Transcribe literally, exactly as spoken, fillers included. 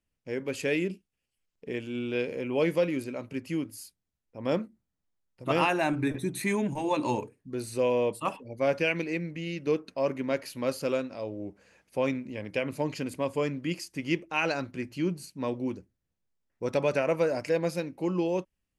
هيبقى شايل الواي فاليوز الامبليتيودز. تمام. تمام. فاعلى امبليتيود فيهم هو الار. بالظبط. صح. فهتعمل ام بي دوت ارج ماكس مثلا، او فاين، يعني تعمل فانكشن اسمها فاين بيكس تجيب اعلى امبليتيودز موجوده، وتبقى تعرفها. هتلاقي مثلا كل واط